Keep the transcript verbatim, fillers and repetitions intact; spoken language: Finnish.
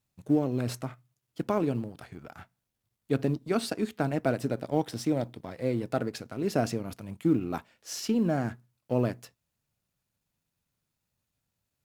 kuolleesta ja paljon muuta hyvää. Joten jos sä yhtään epäilet sitä, että onko se siunattu vai ei ja tarvitsetko jotain lisää siunausta, niin kyllä, sinä olet